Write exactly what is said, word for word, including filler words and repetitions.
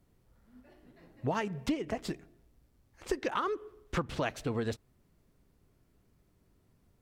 Why did? That's a, that's a good, I'm perplexed over this.